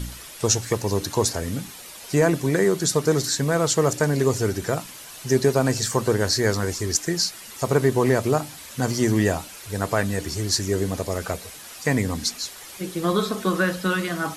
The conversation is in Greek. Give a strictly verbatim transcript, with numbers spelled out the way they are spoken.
τόσο πιο αποδοτικός θα είμαι. Και η άλλη που λέει ότι στο τέλος της ημέρας όλα αυτά είναι λίγο θεωρητικά, διότι όταν έχεις φόρτο εργασίας να διαχειριστείς, θα πρέπει πολύ απλά να βγει η δουλειά για να πάει μια επιχείρηση δύο βήματα παρακάτω. Ποια είναι η γνώμη σας? Ξεκινώντας από το δεύτερο, για να